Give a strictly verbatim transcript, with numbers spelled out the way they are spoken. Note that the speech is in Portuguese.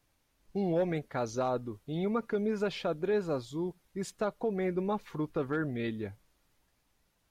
Um homem casado em uma camisa xadrez azul está comendo uma fruta vermelha.